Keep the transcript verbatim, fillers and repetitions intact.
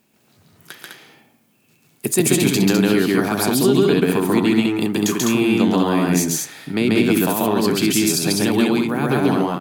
It's interesting to note here, perhaps a little bit, for reading in between the lines, maybe the followers of Jesus saying, no, we'd rather want